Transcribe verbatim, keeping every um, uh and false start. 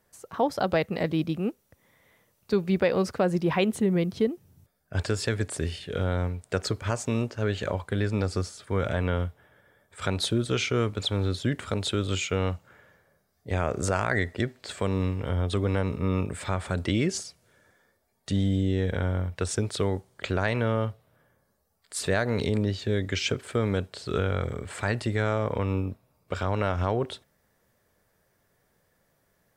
Hausarbeiten erledigen. So wie bei uns quasi die Heinzelmännchen. Ach, das ist ja witzig. Äh, dazu passend habe ich auch gelesen, dass es wohl eine französische bzw. südfranzösische ja, Sage gibt von äh, sogenannten Farfadets. Die, äh, das sind so kleine zwergenähnliche Geschöpfe mit äh, faltiger und brauner Haut.